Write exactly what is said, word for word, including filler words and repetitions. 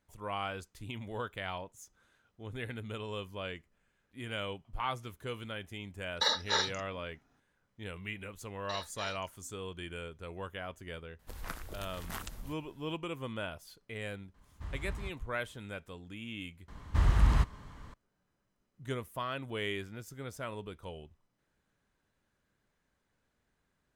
authorized team workouts when they're in the middle of, like, you know, positive COVID nineteen tests, and here they are, like, you know, meeting up somewhere off-site, off facility to, to work out together. Um, a little, little bit of a mess. And I get the impression that the league going to find ways, and this is going to sound a little bit cold,